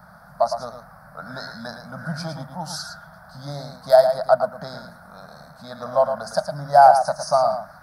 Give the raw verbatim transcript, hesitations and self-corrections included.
parce que le, le, le budget du Crous qui, est, qui a été adopté, euh, qui est de l'ordre de sept milliards sept cents